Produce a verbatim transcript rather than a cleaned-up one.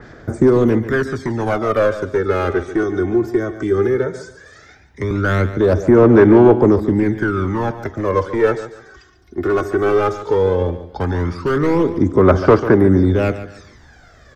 Empresas innovadoras de la región de Murcia, pioneras en la creación de nuevo conocimiento y de nuevas tecnologías relacionadas con, con el suelo y con la sostenibilidad